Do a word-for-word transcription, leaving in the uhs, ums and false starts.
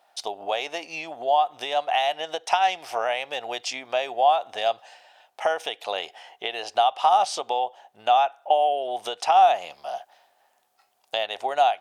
the way that you want them and in the time frame in which you may want them perfectly. It is not possible, not all the time. And if we're not